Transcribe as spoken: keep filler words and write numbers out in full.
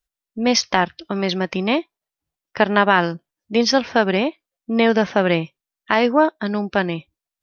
Més tard o més matiner, Carnaval, dins del febrer, neu de febrer, aigua en un paner.